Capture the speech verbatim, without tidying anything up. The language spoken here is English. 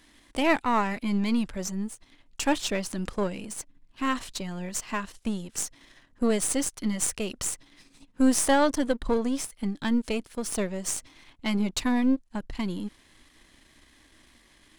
There are, in many prisons, treacherous employees, half jailers, half thieves, who assist in escapes, who sell to the police an unfaithful service, and who turn a penny